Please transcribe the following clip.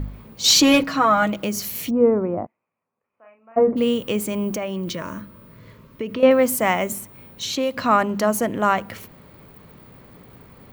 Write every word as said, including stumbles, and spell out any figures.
Shere Khan is furious, so Mowgli is in danger. Bagheera says Shere Khan doesn't like